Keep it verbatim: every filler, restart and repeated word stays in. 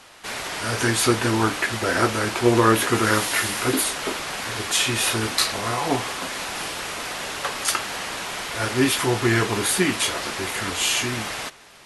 Uh, they said they weren't too bad. I told her I was going to have treatments, and she said, well, at least we'll be able to see each other, because she